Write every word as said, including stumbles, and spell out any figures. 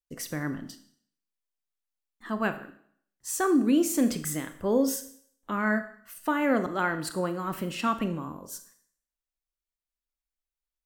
experiment. However, some recent examples are fire alarms going off in shopping malls,